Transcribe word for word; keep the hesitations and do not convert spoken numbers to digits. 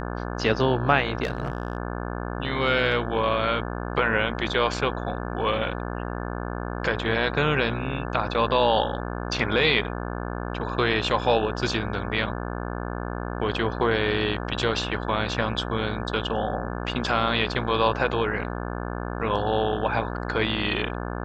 节奏慢一点呢？因为我本人比较社恐，我感觉跟人打交道挺累的，就会消耗我自己的能量。我就会比较喜欢乡村这种平常也见不到太多人，然后我还可以